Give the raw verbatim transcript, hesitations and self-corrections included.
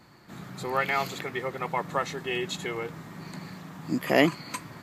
So right now I'm just going to be hooking up our pressure gauge to it. Okay.